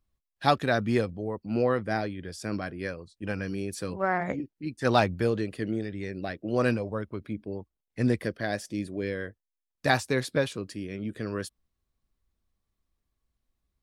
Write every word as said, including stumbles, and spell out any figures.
how could I be of more, more value to somebody else? You know what I mean? So right. you speak to like building community and like wanting to work with people in the capacities where that's their specialty and you can respect